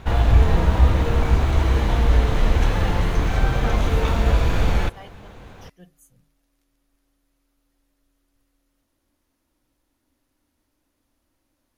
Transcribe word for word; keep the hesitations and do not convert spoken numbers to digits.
Stützen.